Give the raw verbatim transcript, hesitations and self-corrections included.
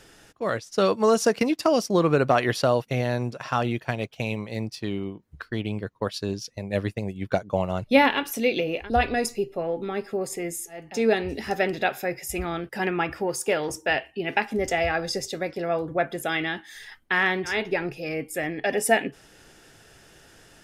Of course. So, Melissa, can you tell us a little bit about yourself and how you kind of came into creating your courses and everything that you've got going on? Yeah, absolutely. Like most people, my courses do and have ended up focusing on kind of my core skills. But, you know, back in the day, I was just a regular old web designer and I had young kids, and at a certain